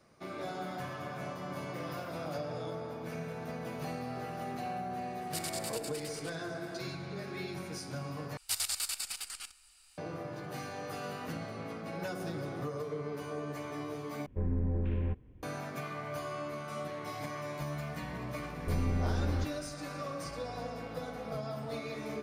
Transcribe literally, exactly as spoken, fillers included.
A wasteland deep beneath the snow. Nothing will grow. I'm just a ghost of